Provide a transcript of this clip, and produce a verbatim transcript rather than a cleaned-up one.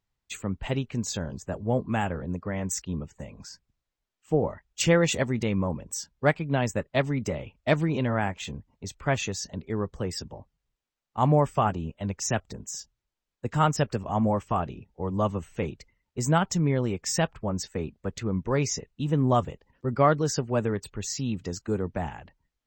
from petty concerns that won't matter in the grand scheme of things. Four, cherish everyday moments. Recognize that every day, every interaction is precious and irreplaceable. Amor fati and acceptance. The concept of amor fati, or love of fate, is not to merely accept one's fate, but to embrace it, even love it, regardless of whether it's perceived as good or bad.